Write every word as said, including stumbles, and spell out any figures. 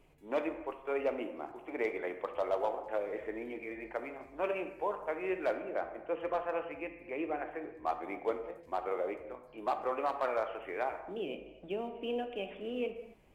No le importó ella misma. ¿Usted cree que le importa la guagua a ese niño que viene en camino? No le importa vivir la vida. Entonces pasa lo siguiente, que ahí van a ser más delincuentes, más drogadictos y más problemas para la sociedad. Mire, yo opino que aquí el